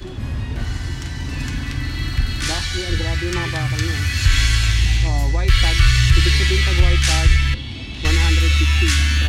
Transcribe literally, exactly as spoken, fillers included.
Bakit ang grabe yung mga bakal niya. Uh, white tag, ibig sabihin pag white tag one hundred fifty.